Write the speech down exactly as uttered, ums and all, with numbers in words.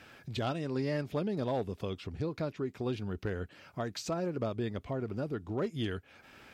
Johnny and Leanne Fleming and all the folks from Hill Country Collision Repair are excited about being a part of another great year